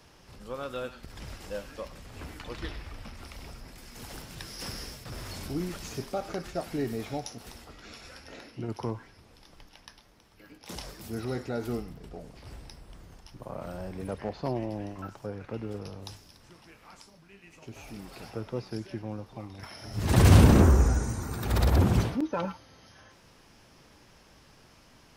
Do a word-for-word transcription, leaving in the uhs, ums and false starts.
Grenade derrière toi. Ok. Oui, c'est pas très fair play, mais je m'en fous. De quoi? De jouer avec la zone, mais bon. Bah, elle est là pour ça, hein. Après, pas de... Je te suis. C'est pas toi, c'est eux qui vont le prendre. C'est où ça?